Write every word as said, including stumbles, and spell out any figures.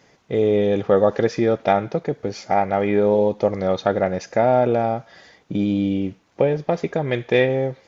Eh, el juego ha crecido tanto que pues han habido torneos a gran escala y pues básicamente